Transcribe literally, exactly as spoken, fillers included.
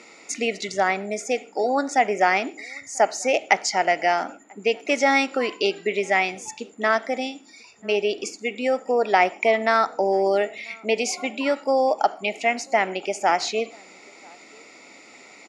Sleeves design में से कौन सा डिज़ाइन सबसे अच्छा लगा। देखते जाएं, कोई एक भी डिज़ाइन स्किप ना करें। मेरी इस वीडियो को लाइक करना और मेरी इस वीडियो को अपने फ्रेंड्स फैमिली के साथ शेयर